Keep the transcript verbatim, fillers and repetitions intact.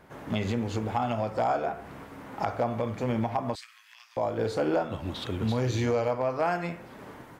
Mwenyezi Mungu Subhanahu wa Ta'ala akampa Mtume Muhammad sallallahu alaihi wasallam mwezi wa Ramadhani